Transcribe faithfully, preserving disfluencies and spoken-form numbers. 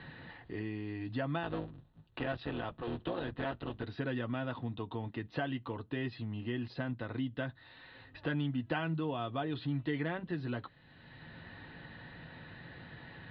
eh, llamado que hace la productora de teatro Tercera Llamada junto con Quetzali Cortés y Miguel Santa Rita. Están invitando a varios integrantes de la